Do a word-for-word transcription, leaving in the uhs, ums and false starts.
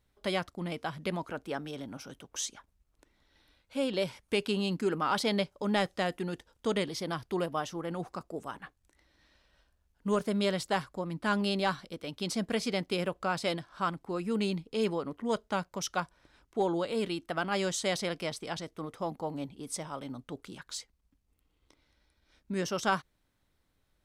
jatkuneita demokratiamielenosoituksia. Heille Pekingin kylmä asenne on näyttäytynyt todellisena tulevaisuuden uhkakuvana. Nuorten mielestä Kuomintangiin ja etenkin sen presidenttiehdokkaaseen Han Kuo-juniin ei voinut luottaa, koska puolue ei riittävän ajoissa ja selkeästi asettunut Hongkongin itsehallinnon tukijaksi. Myös osa